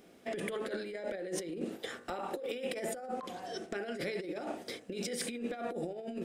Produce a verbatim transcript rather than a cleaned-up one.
Install कर लिया पहले से ही, आपको एक ऐसा पैनल दिखाई देगा। नीचे स्क्रीन पे आपको होम